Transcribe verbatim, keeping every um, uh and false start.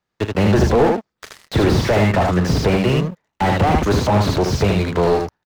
the Members Bill to restrain government spending, and that responsible spending bill